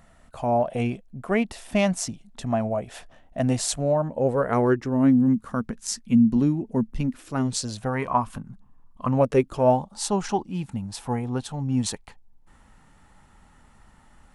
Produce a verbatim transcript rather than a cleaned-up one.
call a great fancy to my wife, and they swarm over our drawing-room carpets in blue or pink flounces very often, on what they call social evenings for a little music.